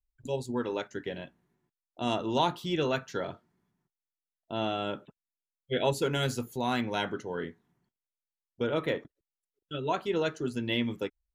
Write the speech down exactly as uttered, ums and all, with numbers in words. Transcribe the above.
involves the word electric in it. Uh, Lockheed Electra, uh, also known as the Flying Laboratory. But okay, no, Lockheed Electra was the name of like